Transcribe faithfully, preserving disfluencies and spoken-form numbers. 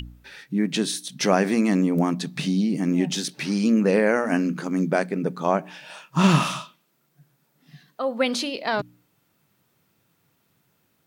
You're just driving and you want to pee, and you're just peeing there and coming back in the car. Ah. Oh, when she... Uh...